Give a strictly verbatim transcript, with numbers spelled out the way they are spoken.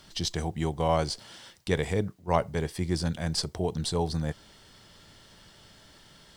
just to help your guys get ahead, write better figures and, and support themselves and their